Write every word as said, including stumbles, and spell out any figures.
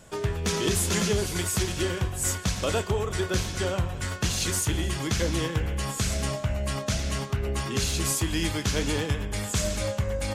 Песню нежных сердец под аккорды дождя и счастливый конец, и счастливый конец.